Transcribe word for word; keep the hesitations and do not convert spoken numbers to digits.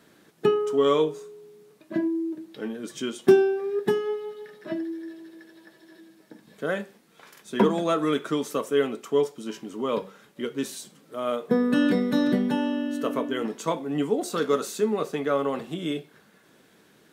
twelve, and it's just, okay? So you got all that really cool stuff there in the twelfth position as well. You got this uh, stuff up there on the top, and you've also got a similar thing going on here